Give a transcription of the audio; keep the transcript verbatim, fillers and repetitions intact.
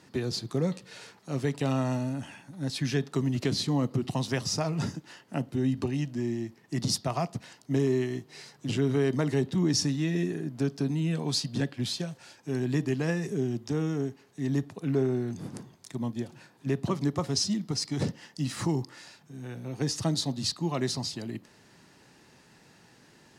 à ce colloque, avec un, un sujet de communication un peu transversal, un peu hybride et, et disparate. Mais je vais malgré tout essayer de tenir, aussi bien que Lucia, euh, les délais euh, de... Et les, le, comment dire, l'épreuve n'est pas facile parce qu'il faut euh, restreindre son discours à l'essentiel.